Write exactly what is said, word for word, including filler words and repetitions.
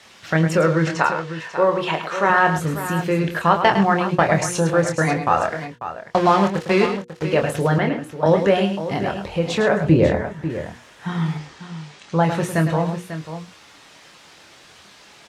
Friends to a rooftop, where we had crabs and seafood caught that morning by our server's grandfather. Along with the food, they gave us lemon, Old Bay, and a pitcher of beer. Life was simple.